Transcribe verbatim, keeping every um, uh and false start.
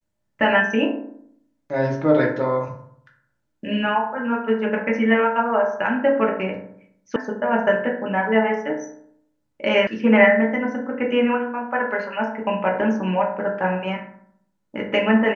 ¿Tan así? Ah, es correcto. No, pues no, pues yo creo que sí le he bajado bastante porque resulta bastante funable a veces. Eh, y generalmente no sé por qué tiene un imán para personas que comparten su humor, pero también eh, tengo entendido